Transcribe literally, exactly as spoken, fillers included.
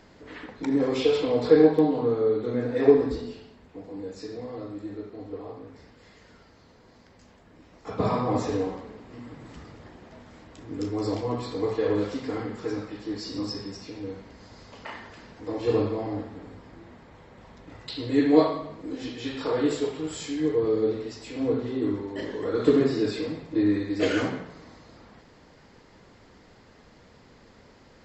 Et mes recherches pendant très longtemps dans le domaine aéronautique, donc on est assez loin là, du développement durable. Apparemment assez loin. De moins en moins, puisqu'on voit que l'aéronautique quand même est très impliquée aussi dans ces questions de, d'environnement. Mais moi, j'ai travaillé surtout sur euh, les questions liées au, à l'automatisation des, des avions.